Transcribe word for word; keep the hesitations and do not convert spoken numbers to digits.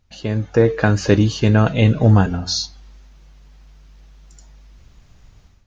Agente cancerígeno en humanos.